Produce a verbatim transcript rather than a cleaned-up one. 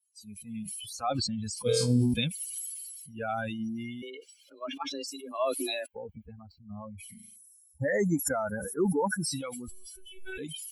Sim, sim. Tu sabe, assim, já se conhece há algum tempo. E aí... Eu gosto bastante de city rock, né? Pop internacional, enfim. Reggae, cara, eu gosto assim, de algumas reggae.